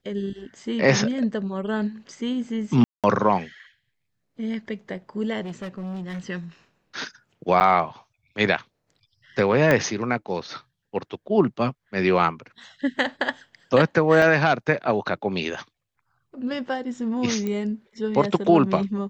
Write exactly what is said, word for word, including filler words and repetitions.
El, sí, Es pimiento, morrón. Sí, sí, sí. morrón. Es espectacular esa combinación. Wow. Mira, te voy a decir una cosa. Por tu culpa me dio hambre. Entonces te voy a dejarte a buscar comida. Me parece Y muy s- bien. Yo voy por a tu hacer lo culpa, mismo.